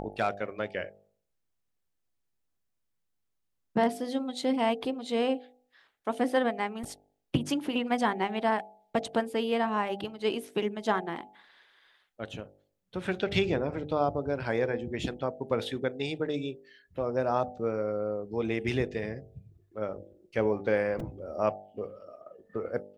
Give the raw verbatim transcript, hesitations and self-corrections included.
वो क्या करना क्या है? वैसे जो मुझे है कि मुझे प्रोफेसर बनना है, मीन्स टीचिंग फील्ड में जाना है। मेरा बचपन से ये रहा है कि मुझे इस फील्ड में जाना है। अच्छा, तो फिर तो ठीक है ना। फिर तो आप अगर हायर एजुकेशन तो आपको परस्यू करनी ही पड़ेगी। तो अगर आप वो ले भी लेते हैं, क्या बोलते हैं आप,